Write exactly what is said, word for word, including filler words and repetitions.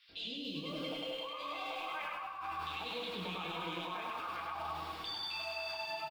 I want to buy